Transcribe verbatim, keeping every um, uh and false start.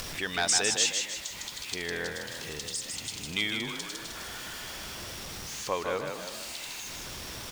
your message. Here is a new photo.